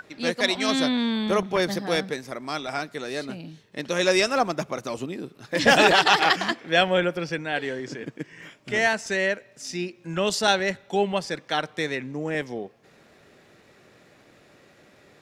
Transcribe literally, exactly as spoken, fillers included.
Y es como, cariñosa, mm, pero puede, se puede pensar mal, ajá, que la Diana. Sí. Entonces la Diana la mandas para Estados Unidos. Veamos el otro escenario, dice. ¿Qué hacer si no sabes cómo acercarte de nuevo?